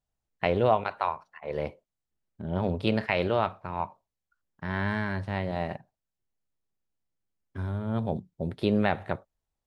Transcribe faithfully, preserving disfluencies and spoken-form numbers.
ไข่ลวกมาตอกไข่เลยเออผมกินไข่ลวกตอกอ่าใช่ใช่เออผมผมกินแบบกับ